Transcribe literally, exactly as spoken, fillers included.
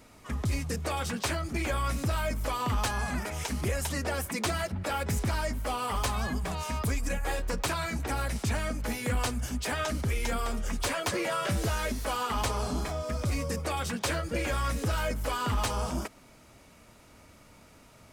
И ты тоже чемпион лайфа, если достигать так с кайфом. В игре это тайм как чемпион, чемпион, чемпион лайфа. И ты тоже чемпион лайфа.